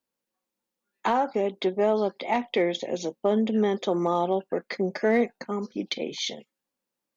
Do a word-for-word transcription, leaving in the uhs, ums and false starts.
Aga developed actors as a fundamental model for concurrent computation.